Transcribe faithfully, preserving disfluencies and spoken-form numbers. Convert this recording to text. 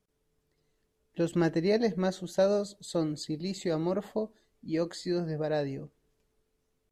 Los materiales más usados son silicio amorfo y óxidos de vanadio.